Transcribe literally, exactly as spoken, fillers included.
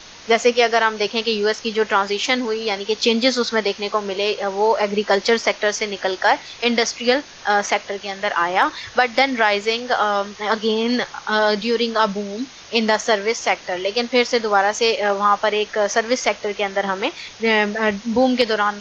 जैसे कि अगर हम देखें कि यूएस की जो ट्रांजिशन हुई यानी कि चेंजेस उसमें देखने को मिले, वो एग्रीकल्चर सेक्टर से निकलकर इंडस्ट्रियल सेक्टर के अंदर आया, but then rising again during a boom in the service sector. लेकिन फिर से दोबारा से uh, वहाँ पर एक सर्विस सेक्टर के अंदर हमें बूम uh, के दौरान